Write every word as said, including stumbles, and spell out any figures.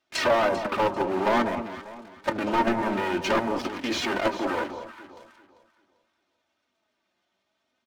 tribe called the Waorani have been living in the jungles of eastern Ecuador.